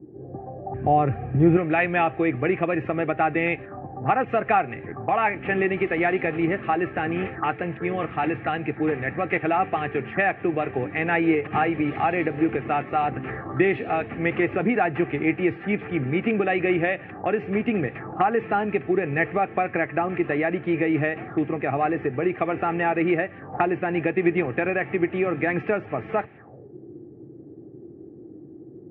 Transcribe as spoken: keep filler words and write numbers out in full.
और newsroom live में आपको एक बड़ी खबर इस समय बता दें, भारत सरकार ने बड़ा एक्शन लेने की तैयारी कर ली है खालिस्तानी आतंकियों और खालिस्तान के पूरे नेटवर्क के खिलाफ। पांच और छह अक्टूबर को एनआईए, आईबी, आरएडब्ल्यू के साथ साथ देश में के सभी राज्यों के एटीएस चीफ की मीटिंग बुलाई गई है और इस मीटिंग में खालिस्तान के पूरे नेटवर्क पर क्रैकडाउन की तैयारी की गई है। सूत्रों के हवाले से बड़ी खबर सामने आ रही है, खालिस्तानी गतिविधियों, टेरर एक्टिविटी और गैंगस्टर्स पर सख्त